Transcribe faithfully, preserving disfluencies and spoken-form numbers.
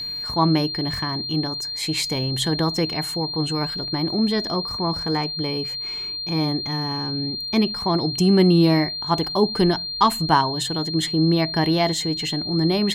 gewoon mee kunnen gaan in dat systeem. Zodat ik ervoor kon zorgen dat mijn omzet ook gewoon gelijk bleef. En, um, en ik gewoon op die manier had ik ook kunnen afbouwen. Zodat ik misschien meer carrière switchers en ondernemers